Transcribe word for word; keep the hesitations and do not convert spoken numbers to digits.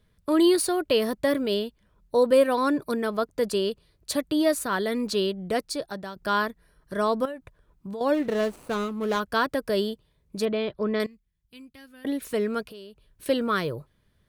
उणिवीह सौ टेहतरि में, ओबेरॉन उन वक़्ति जे छटीह सालनि जे डच अदाकारु रॉबर्ट वॉलडरज़ सां मुलाक़ात कई जॾहिं उन्हनि इंटरवल फिल्म खे फ़िल्मायो।